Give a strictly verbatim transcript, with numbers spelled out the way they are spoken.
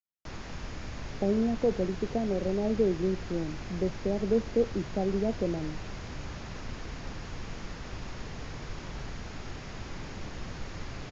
Oinako politikan horren alde egin zuen, besteak beste hitzaldiak eman.